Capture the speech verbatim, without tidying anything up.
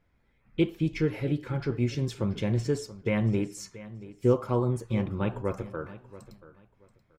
It featured heavy contributions from Genesis bandmates Phil Collins and Mike Rutherford.